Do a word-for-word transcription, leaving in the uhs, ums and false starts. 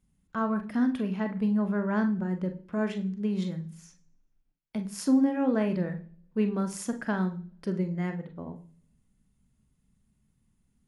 Our country had been overrun by the Prussian legions, and sooner or later we must succumb to the inevitable.